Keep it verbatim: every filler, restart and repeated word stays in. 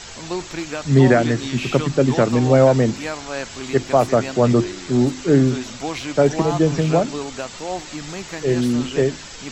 Mira, necesito capitalizarme nuevamente. ¿Qué pasa cuando tú... Eh, ¿Sabes quién es Jensen Huang? El, el,